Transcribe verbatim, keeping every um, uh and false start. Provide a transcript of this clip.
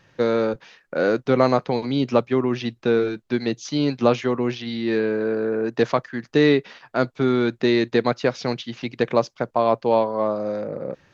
euh, euh, de l'anatomie, de la biologie de, de médecine, de la géologie euh, des facultés, un peu des, des matières scientifiques des classes préparatoires euh,